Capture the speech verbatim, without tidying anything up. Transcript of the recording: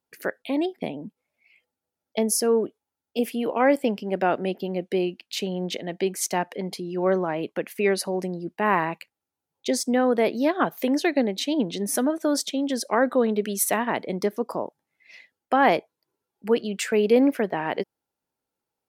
for anything. And so if you are thinking about making a big change and a big step into your light, but fear is holding you back, just know that, yeah, things are going to change. And some of those changes are going to be sad and difficult. But what you trade in for that is